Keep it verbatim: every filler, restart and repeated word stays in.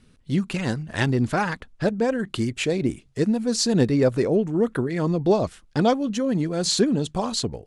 You can, and in fact, had better keep shady, in the vicinity of the old rookery on the bluff, and I will join you as soon as possible.